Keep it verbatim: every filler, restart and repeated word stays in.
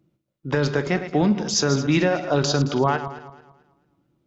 Des d'aquest punt s'albira el santuari.